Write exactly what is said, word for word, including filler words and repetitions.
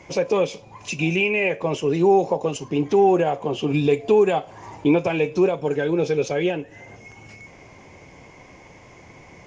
estos chiquilines con sus dibujos, con sus pinturas, con su lectura, y no tan lectura porque algunos se lo sabían,